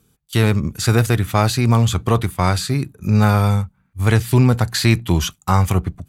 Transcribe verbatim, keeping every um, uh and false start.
και σε δεύτερη φάση ή μάλλον σε πρώτη φάση να βρεθούν μεταξύ τους άνθρωποι που